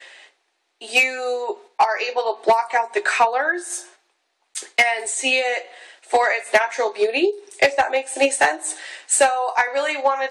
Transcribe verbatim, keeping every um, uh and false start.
you are able to block out the colors and see it for its natural beauty, if that makes any sense. So I really wanted